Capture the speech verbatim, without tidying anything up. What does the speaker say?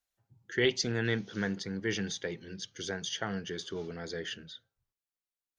Creating and implementing vision statements presents challenges to organizations.